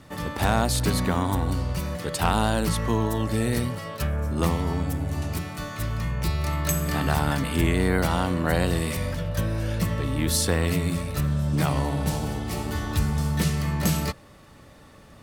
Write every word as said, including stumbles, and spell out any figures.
The past is gone, the tide has pulled it low, and I'm here, I'm ready, but you say no.